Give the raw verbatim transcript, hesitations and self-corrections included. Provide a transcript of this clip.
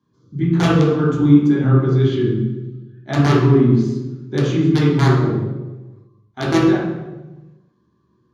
because of her tweets and her position and her beliefs that she's made vocal. I think that